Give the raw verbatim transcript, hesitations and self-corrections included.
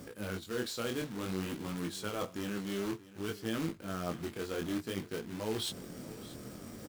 I was very excited when we when we set up the interview with him uh, because I do think that most